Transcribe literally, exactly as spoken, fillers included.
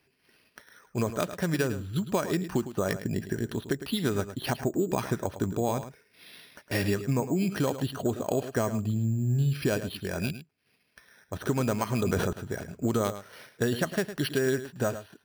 Und auch das kann wieder super Input sein für nächste Retrospektive. Sagt, ich habe beobachtet auf dem Board, äh, wir haben immer unglaublich große Aufgaben, die nie fertig werden. Was können wir da machen, um besser zu werden? Oder äh, ich habe festgestellt, dass